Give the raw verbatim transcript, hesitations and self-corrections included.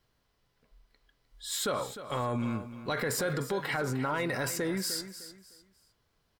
So, um, like I said, the book has nine essays.